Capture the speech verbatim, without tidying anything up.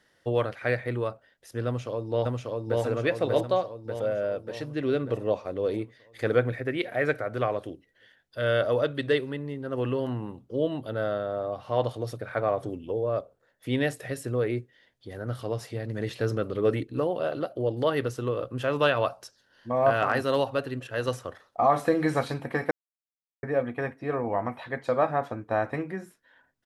بادوّر على حاجة حلوة، بسم الله ما شاء الله، ما شاء الله، بس ما لمّا شاء بيحصل الله، ما شاء غلطة ب الله، ما شاء الله. فباشِد الودان بالراحة، اللي هو إيه، خلِّ بالك من الحتّة دي، عايزك تعدّلها على طول. آآ أوقات بيتضايقوا منّي إن أنا باقول لهم قوم أنا هاقعد أخلّص لك الحاجة على طول، اللي هو في ناس تحس اللي هو إيه، يعني أنا خلاص يعني ما ليش لازمة للدرجة دي، اللي هو لأ والله بس اللي هو مش عايز أضيّع وقت، آه آآ عايز فاهمك. أروّح بدري مش عايز أسهر. عاوز تنجز عشان أنت كده، كده دي قبل كده كتير وعملت حاجات شبهها، فأنت هتنجز